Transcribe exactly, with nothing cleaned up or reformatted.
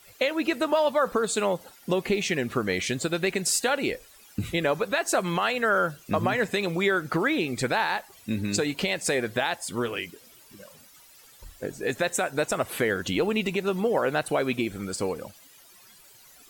And we give them all of our personal location information so that they can study it. You know, but that's a minor mm-hmm. a minor thing, and we are agreeing to that. Mm-hmm. So you can't say that that's really, you know, it's, it's, that's not that's not a fair deal. We need to give them more, and that's why we gave them this oil.